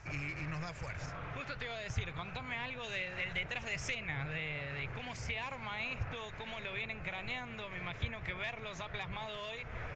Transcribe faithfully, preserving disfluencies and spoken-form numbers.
y, y nos da fuerza. Justo te iba a decir, contame algo de, del detrás de escena, de, de cómo se arma esto, cómo lo vienen craneando. Me imagino que verlos ha plasmado hoy